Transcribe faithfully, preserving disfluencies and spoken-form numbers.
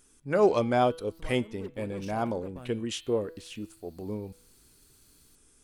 No amount of painting and enameling can restore its youthful bloom.